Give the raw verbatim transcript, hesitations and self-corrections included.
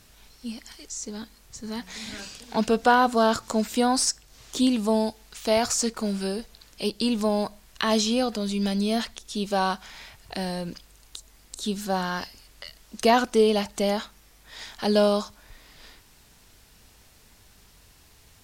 C'est vrai, c'est ça. On ne peut pas avoir confiance qu'ils vont faire ce qu'on veut et ils vont agir dans une manière qui va, euh, qui va garder la terre. Alors,